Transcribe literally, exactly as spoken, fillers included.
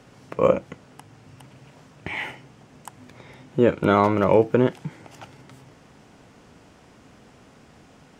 But yep, now I'm gonna open it.